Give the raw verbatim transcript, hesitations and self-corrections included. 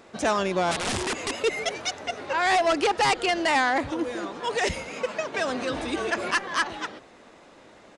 Don't tell anybody. All right, well, get back in there. I will. Okay. I'm feeling guilty.